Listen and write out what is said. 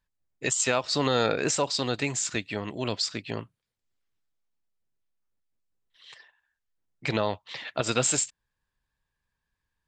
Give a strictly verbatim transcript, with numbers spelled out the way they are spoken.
Ist ja auch so eine, ist auch so eine Dingsregion, Urlaubsregion. Genau. Also das ist,